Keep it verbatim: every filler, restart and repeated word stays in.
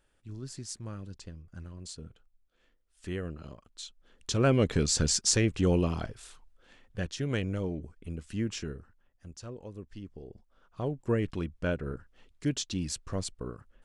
Ulysses smiled at him and answered, "Fear not. Telemachus has saved your life, that you may know in the future and tell other people how greatly better good deeds prosper